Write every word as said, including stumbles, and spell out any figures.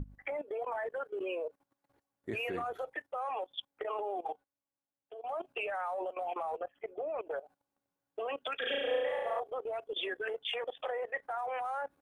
render mais as linhas. Perfeito. E nós optamos pelo, por manter a aula normal na segunda, no intuito de levar os duzentos dias letivos para evitar uma